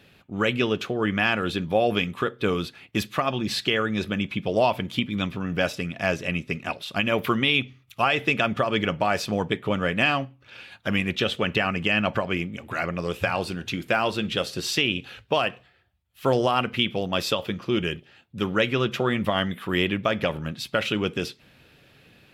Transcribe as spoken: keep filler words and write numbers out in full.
regulatory matters involving cryptos is probably scaring as many people off and keeping them from investing as anything else. I know for me, I think I'm probably going to buy some more Bitcoin right now. I mean, it just went down again. I'll probably, you know, grab another thousand or two thousand just to see. But for a lot of people, myself included, the regulatory environment created by government, especially with this